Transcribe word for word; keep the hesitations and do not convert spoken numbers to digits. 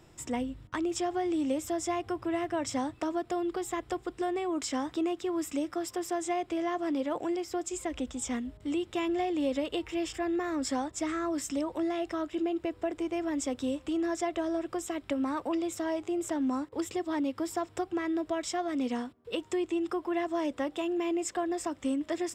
अनि जब लीले सजायको कुरा गर्छ तब त उनको सातो पुत्लो नै उड्छ, किनकि उसले कस्तो सजाय देला भनेर उनले सोचिसकेकी छन्। ली क्याङलाई लिएर एक रेस्टुरेन्टमा आउँछ जहाँ उसले उनलाई एक अग्रिमेन्ट पेपर दिँदै भन्छ कि तीन हजार डलरको सट्टोमा उनले सय दिनसम्म उसले भनेको सब थोक मान्नु पर्छ भनेर। एक दुई दिनको कुरा भए त क्याङ म्यानेज गर्न सक्थिन्, तर